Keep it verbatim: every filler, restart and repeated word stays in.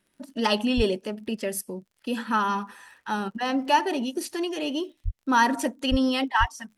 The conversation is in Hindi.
लाइटली ले लेते हैं टीचर्स को कि हाँ, मैम क्या करेगी, कुछ तो नहीं करेगी, मार सकती नहीं है, डांट सकती